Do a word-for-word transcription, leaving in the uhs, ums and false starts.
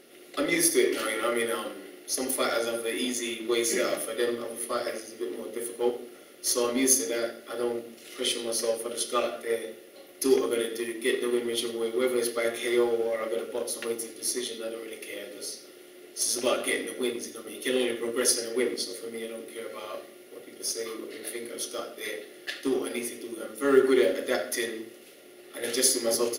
I'm used to it now, you know. I mean, um, some fighters have the easy way set up for them. Other fighters is a bit more difficult. So I'm used to that. I don't pressure myself. I just go out there, do what I'm gonna do, get the win whichever way, whether it's by K O or I'm gonna box away to decision. I don't really care. Just, it's just about getting the wins. You know, I mean, you can only progress when you win. So for me, I don't care about what people say, what people think. I just go out there, do what I need to do. I'm very good at adapting and adjusting myself to